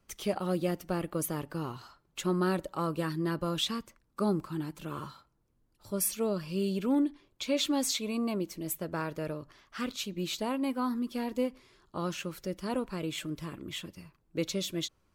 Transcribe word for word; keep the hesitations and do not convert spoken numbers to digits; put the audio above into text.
که آید بر گذرگاه، چو مرد آگه نباشد گم کند راه. خسرو حیرون چشم از شیرین نمیتونسته برداره و هرچی بیشتر نگاه میکرده آشفته تر و پریشون تر میشده. به چشمش